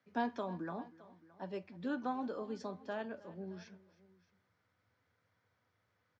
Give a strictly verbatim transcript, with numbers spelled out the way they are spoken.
peinte en blanc avec deux bandes horizontales rouges.